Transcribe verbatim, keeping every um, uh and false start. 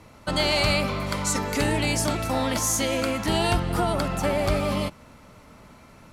Ce que les autres ont laissé de côté.